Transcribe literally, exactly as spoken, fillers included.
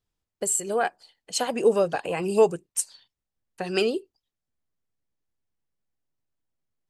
بس اللي هو شعبي اوفر بقى، يعني هوبت. فاهماني؟